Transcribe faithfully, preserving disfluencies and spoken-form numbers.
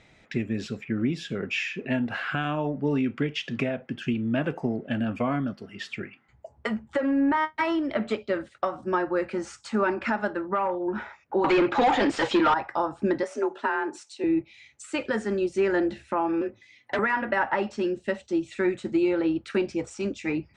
is of your research, and how will you bridge the gap between medical and environmental history? The main objective of my work is to uncover the role, or the importance, if you like, of medicinal plants to settlers in New Zealand from around about eighteen fifty through to the early twentieth century.